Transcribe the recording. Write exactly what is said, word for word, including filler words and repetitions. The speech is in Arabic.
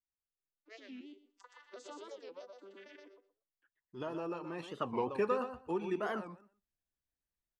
لا لا لا ماشي، طب لو كده قول لي بقى انت